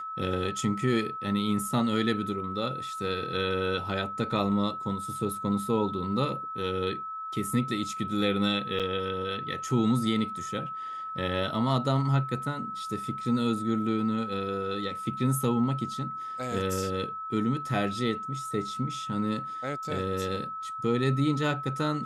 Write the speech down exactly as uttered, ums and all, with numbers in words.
E, çünkü hani insan öyle bir durumda işte e, hayatta kalma konusu söz konusu olduğunda e, kesinlikle içgüdülerine e, ya çoğumuz yenik düşer. E, ama adam hakikaten işte fikrini, özgürlüğünü, e, ya fikrini savunmak için Evet. e, ölümü tercih etmiş, seçmiş. Hani Evet, evet. e, böyle deyince hakikaten